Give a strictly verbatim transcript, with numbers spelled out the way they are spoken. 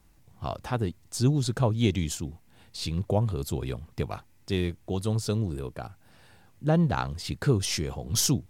好，它的植物是靠叶绿素行光合作用，对吧？这国中生物有讲，咱人是靠血红素